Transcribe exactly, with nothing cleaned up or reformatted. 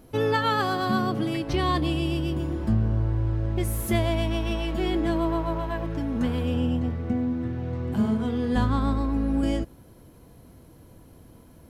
Lovely Johnny is sailing o'er the main along with